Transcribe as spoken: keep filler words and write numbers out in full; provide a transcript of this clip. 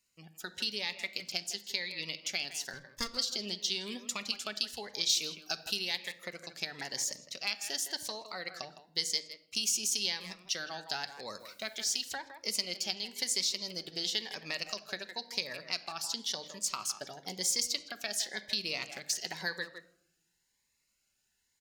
for Pediatric Intensive Care Unit Transfer, published in the June twenty twenty-four issue of Pediatric Critical Care Medicine. To access the full article, visit P C C M journal dot org. Doctor Sifra is an attending physician in the Division of Medical Critical Care at Boston Children's Hospital and assistant professor of pediatrics at Harvard